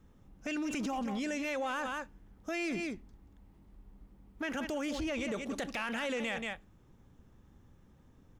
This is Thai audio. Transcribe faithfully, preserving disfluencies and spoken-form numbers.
เฮ้ยแล้วมึงจะยอมอย่างนี้เลยไงวะเฮ้ยแม่งทำตัวเฮี้ยอย่างเงี้ยเดี๋ยวกูจัดการให้เลยเนี่ย